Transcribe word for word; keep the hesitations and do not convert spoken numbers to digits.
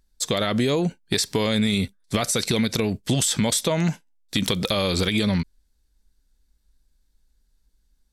Saudskou Arábiou, je spojený dvadsať kilometrov plus mostom, týmto uh, s regiónom